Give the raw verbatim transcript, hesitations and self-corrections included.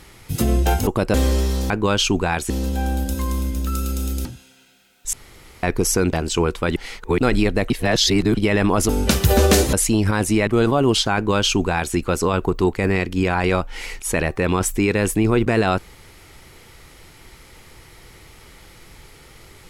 Sokat a sugárzik. Elköszöntem Zsolt vagy, hogy nagy érdekű felsédő figyelem azon. A színházi ebből valósággal sugárzik az alkotók energiája. Szeretem azt érezni, hogy belead